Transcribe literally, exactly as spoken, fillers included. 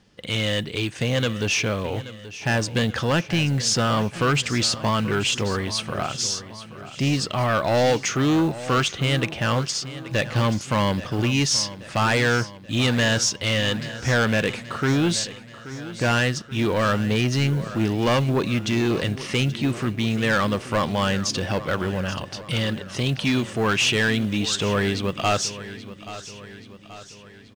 and a fan of the show, has been collecting some first responder stories for us. These are all true first-hand accounts that come from police, fire, E M S, and paramedic crews. Guys, you are amazing. We love what you do, and thank you for being there on the front lines to help everyone out. And thank you for sharing these stories with us.